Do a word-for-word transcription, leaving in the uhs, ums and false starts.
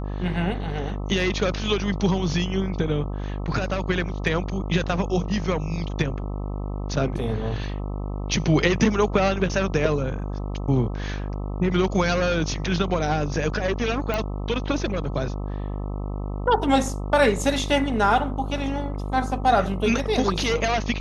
Uhum, uhum. E aí, tipo, ela precisou de um empurrãozinho, entendeu? Porque ela tava com ele há muito tempo e já tava horrível há muito tempo, sabe? Entendo. Tipo, ele terminou com ela no aniversário dela. Tipo, terminou com ela, tipo, eles namorados. Ele terminou com ela toda, toda semana, quase. Pronto, mas peraí, se eles terminaram, por que eles não ficaram separados? Não tô entendendo. Porque isso. Ela fica